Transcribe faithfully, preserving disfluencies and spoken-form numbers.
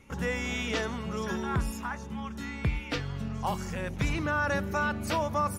امروز آخه بی معرفت تو